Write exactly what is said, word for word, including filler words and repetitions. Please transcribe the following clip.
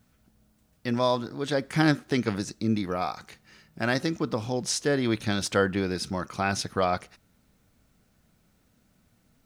involved, which I kind of think of as indie rock. And I think with the Hold Steady, we kind of started doing this more classic rock.